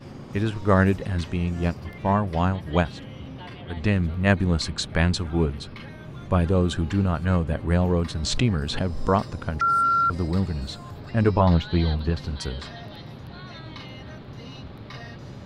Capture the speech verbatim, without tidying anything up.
It is regarded as being yet the far Wild West, a dim, nebulous expanse of woods, by those who do not know that railroads and steamers have brought the country of the wilderness and abolished the old distances.